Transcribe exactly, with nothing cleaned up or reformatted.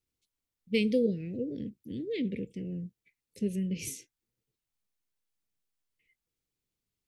Vendo aula? Não lembro dela fazendo isso.